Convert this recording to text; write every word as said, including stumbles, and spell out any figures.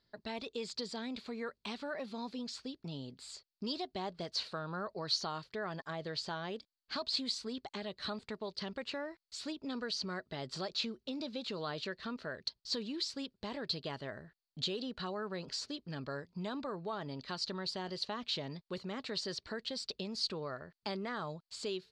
Our bed is designed for your ever-evolving sleep needs. Need a bed that's firmer or softer on either side? Helps you sleep at a comfortable temperature? Sleep Number smart beds let you individualize your comfort, so you sleep better together. J D Power ranks Sleep Number number one in customer satisfaction with mattresses purchased in-store. And now, save